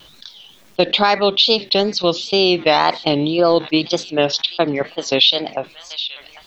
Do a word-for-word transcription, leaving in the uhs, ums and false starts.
The tribal chieftains will see that and you'll be dismissed from your position of